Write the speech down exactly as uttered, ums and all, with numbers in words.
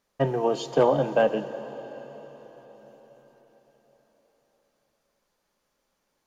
and was still embedded.